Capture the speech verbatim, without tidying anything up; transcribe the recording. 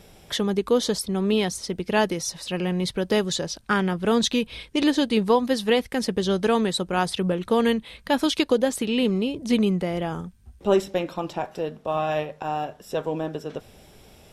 Αξιωματικός αστυνομίας της επικράτειας της Αυστραλιανής πρωτεύουσας, Άννα Βρόνσκι, δήλωσε ότι οι βόμβες βρέθηκαν σε πεζοδρόμιο στο προάστριο Μπελκόνεν, καθώς και κοντά στη λίμνη Τζινιντέρα. Police have been contacted by uh, several members of the